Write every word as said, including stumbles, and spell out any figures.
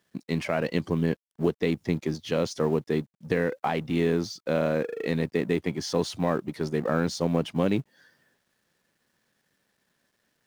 and try to implement what they think is just or what they their ideas uh, and it, they, they think is so smart because they've earned so much money.